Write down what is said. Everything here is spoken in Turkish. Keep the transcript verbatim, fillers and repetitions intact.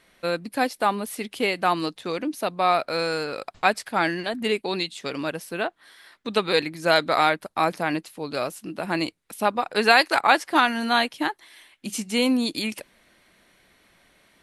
E, birkaç damla sirke damlatıyorum. Sabah e, aç karnına direkt onu içiyorum ara sıra. Bu da böyle güzel bir art- alternatif oluyor aslında. Hani sabah özellikle aç karnınayken içeceğin ilk